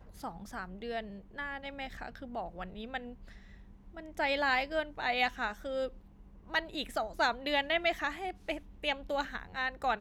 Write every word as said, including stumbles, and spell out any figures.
สองสามเดือนหน้าได้ไหมคะคือบอกวันนี้มันมันใจร้ายเกินไปอะค่ะคือมันอีกสองสามเดือนได้ไหมคะให้ไปเตรียมตัวหางานก่อน